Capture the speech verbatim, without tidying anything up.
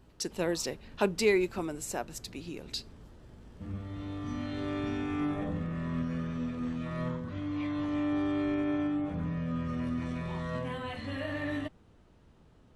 to Thursday. How dare you come on the Sabbath to be healed?